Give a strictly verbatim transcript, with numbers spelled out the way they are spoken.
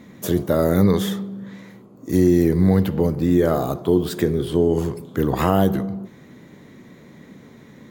trinta anos. E muito bom dia a todos que nos ouvem pelo rádio.